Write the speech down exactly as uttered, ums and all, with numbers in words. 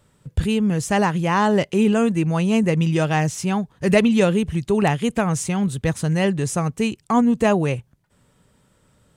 prime salariale est l'un des moyens d'amélioration, d'améliorer plutôt la rétention du personnel de santé en Outaouais.